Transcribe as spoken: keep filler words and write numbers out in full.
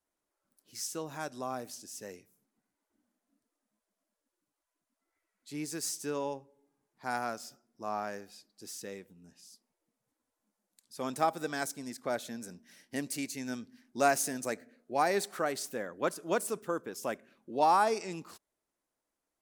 He still had lives to save. Jesus still has lives to save in this. So on top of them asking these questions and him teaching them lessons, like, why is Christ there? What's, what's the purpose? Like, why include